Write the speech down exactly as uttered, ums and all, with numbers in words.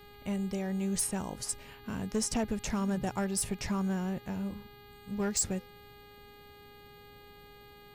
and their new selves. Uh, this type of trauma that Artists for Trauma uh, works with